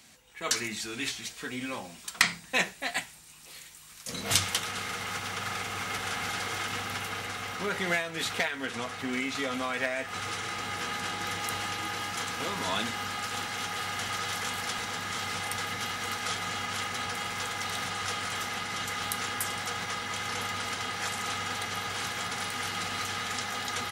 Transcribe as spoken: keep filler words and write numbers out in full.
Trouble is, the list is pretty long. Working around this camera's not too easy, I might add. Never mind.